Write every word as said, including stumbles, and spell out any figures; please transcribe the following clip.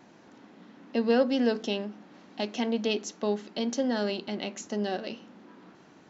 It will be looking at candidates both internally and externally